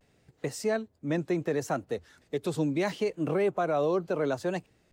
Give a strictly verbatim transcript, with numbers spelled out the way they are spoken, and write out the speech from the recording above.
especialmente interesante. Esto es un viaje reparador de relaciones